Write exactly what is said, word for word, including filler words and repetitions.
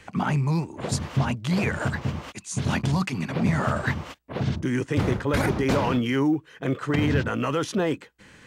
My moves, my gear. It's like looking in a mirror. Do you think they collected data on you and created another snake?